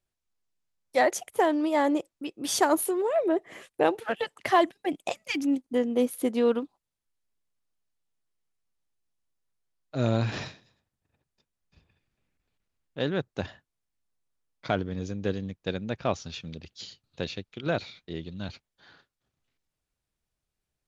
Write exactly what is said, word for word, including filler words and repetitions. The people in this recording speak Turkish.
Gerçekten mi? Yani bir, bir şansın var mı? Ben böyle kalbimin en derinliklerinde hissediyorum. Ee, elbette. Kalbinizin derinliklerinde kalsın şimdilik. Teşekkürler. İyi günler.